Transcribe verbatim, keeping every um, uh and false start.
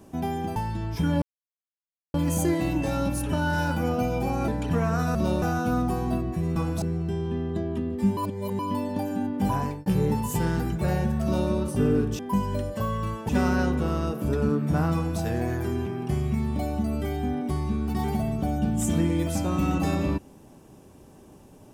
Tracing of spiral problems, blankets and bedclothes, the child of the mountain sleeps on a